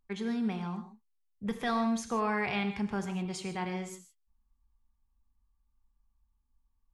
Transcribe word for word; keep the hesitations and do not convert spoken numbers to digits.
largely male. The film score and composing industry, that is.